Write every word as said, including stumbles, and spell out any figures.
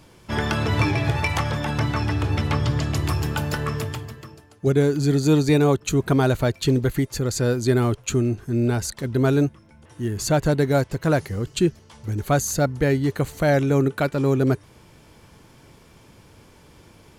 ወደ ዝርዝር ዜናዎቹ ከማለፋችን በፊት ርዕሰ ዜናዎቹን እናስቀድማለን። የእሳት አደጋ ተከላካዮች በንፋስ ሳቢያ እየከፋ ያለውን ቃጠሎ ለመ